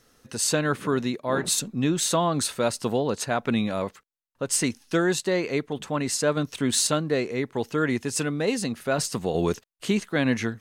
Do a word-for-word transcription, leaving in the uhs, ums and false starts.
the Center for the Arts New Songs Festival. It's happening, uh, let's see, Thursday, April twenty-seventh through Sunday, April thirtieth. It's an amazing festival with Keith Greninger,